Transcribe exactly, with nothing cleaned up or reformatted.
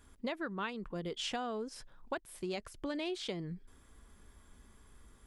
Never mind what it shows. What's the explanation?